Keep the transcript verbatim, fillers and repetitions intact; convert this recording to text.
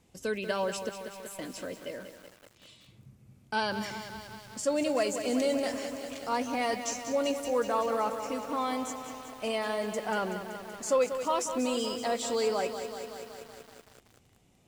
thirty dollars and fifty cents right there. Um, so anyways, and then I had twenty-four dollars off coupons, and um, so it cost me actually like